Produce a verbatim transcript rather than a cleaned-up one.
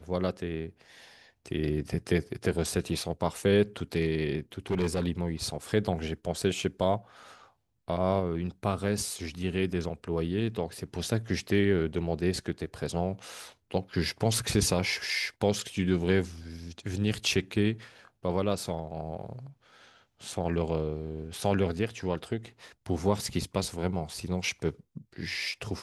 Voilà, tes, tes, tes, tes- tes recettes, ils sont parfaites, tout est, tout- tous les aliments, ils sont frais. Donc, j'ai pensé, je sais pas, à une paresse, je dirais, des employés. Donc, c'est pour ça que je t'ai euh, demandé est-ce que tu es présent. Donc, je pense que c'est ça. Je, je pense que tu devrais v- venir checker, bah voilà, sans, sans leur, euh, sans leur dire, tu vois le truc, pour voir ce qui se passe vraiment. Sinon, je peux, je trouve